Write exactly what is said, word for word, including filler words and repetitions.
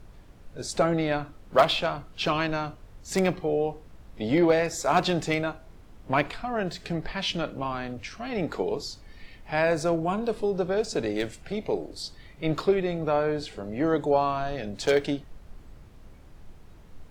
Estonia, Russia, China, Singapore, the U S, Argentina. My current Compassionate Mind training course has a wonderful diversity of peoples, including those from Uruguay and Turkey.